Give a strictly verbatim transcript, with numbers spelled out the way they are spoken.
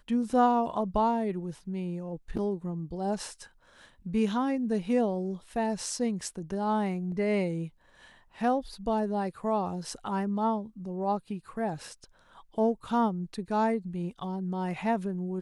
Do thou abide with me, O pilgrim blest. Behind the hill fast sinks the dying day. Helped by thy cross, I mount the rocky crest. O come to guide me on my heavenward